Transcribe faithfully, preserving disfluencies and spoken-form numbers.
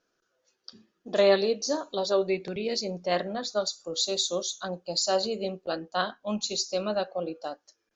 Realitza les auditories internes dels processos en què s'hagi d'implantar un sistema de qualitat.